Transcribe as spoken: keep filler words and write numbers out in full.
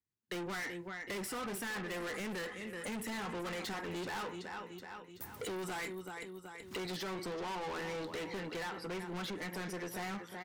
They weren't, they weren't, they saw the sign that they were in the, in the, in town, but when they tried to leave out, it was like, it was like, it was like, they just drove to a wall and they, they couldn't get out. So basically, once you enter into the town,